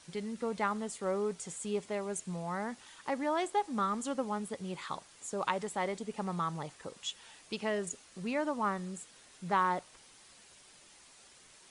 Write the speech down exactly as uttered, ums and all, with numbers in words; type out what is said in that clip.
didn't go down this road to see if there was more, I realized that moms are the ones that need help. So I decided to become a mom life coach because we are the ones that